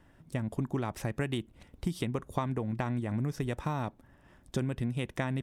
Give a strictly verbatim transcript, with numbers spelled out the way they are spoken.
อย่างคุณกุหลาบสายประดิษฐ์ที่เขียนบทความโด่งดังอย่างมนุษยภาพจนมาถึงเหตุการณ์ใน